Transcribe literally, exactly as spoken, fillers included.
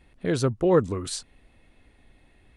Here's a board loose.